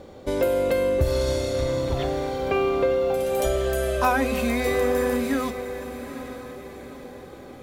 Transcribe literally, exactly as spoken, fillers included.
I hear